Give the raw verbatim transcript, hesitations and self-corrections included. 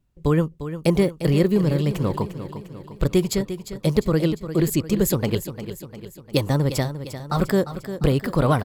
എപ്പോഴും എന്റെ റിയർവ്യൂ മിററിലേക്ക് നോക്കും. പ്രത്യേകിച്ച് എന്റെ പുറകിൽ ഒരു സിറ്റി ബസ് ഉണ്ടെങ്കിൽ. എന്താന്ന് വെച്ചാൽ അവർക്ക് ബ്രേക്ക് കുറവാണ്.